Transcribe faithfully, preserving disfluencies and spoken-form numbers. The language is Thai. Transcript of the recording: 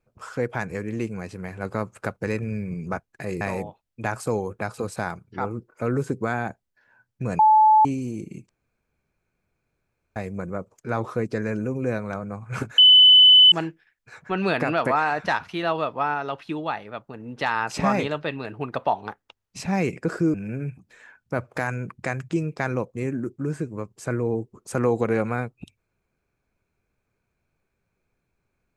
เคยผ่านเอล d ด n ริงมาใช่ไหมแล้วก็กลับไปเล่นบัตรไอ้โนดาร์กโซดาร์กโซสามแล้วครับแล้วรู้สึกว่าเหมือนที่ไอเหมือนแบบเราเคยเจริญรุ่งเรืองแล้วเนาะ มันมันเหมือ กลับไปนแบบว่าจากที่เราแบบว่าเราพิ้วไหวแบบเหมือนนินจาตอใช่นนี้เราเป็นเหมือนหุ่นกระป๋องอะใช่ก็คืออืมแบบการการกิ้งการหลบนี้รู้รู้สึกแบบสโลสโลกว่าเดิมมาก